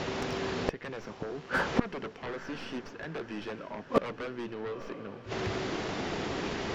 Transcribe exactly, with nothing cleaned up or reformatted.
Taken as a whole, what do the policy shifts and the vision of urban renewal signal?